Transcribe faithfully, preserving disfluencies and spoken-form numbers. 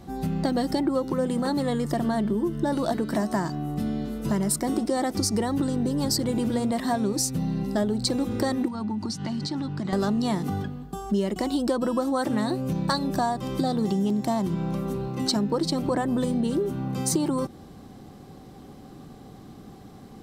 Tambahkan dua puluh lima mililiter madu, lalu aduk rata. Panaskan tiga ratus gram belimbing yang sudah diblender halus, lalu celupkan dua bungkus teh celup ke dalamnya. Biarkan hingga berubah warna, angkat, lalu dinginkan. Campur campuran belimbing, sirup,